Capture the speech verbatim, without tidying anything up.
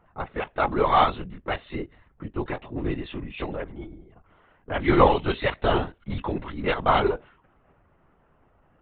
à faire table rase du passé plutôt qu'à trouver des solutions d'avenir. La violence de certains, y compris verbale,